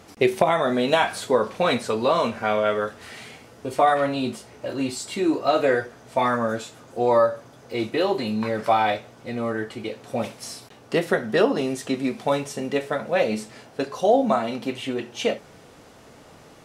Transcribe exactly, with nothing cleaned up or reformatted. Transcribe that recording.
A farmer may not score points alone, however. The farmer needs at least two other farmers or a building nearby in order to get points. Different buildings give you points in different ways. The coal mine gives you a chip.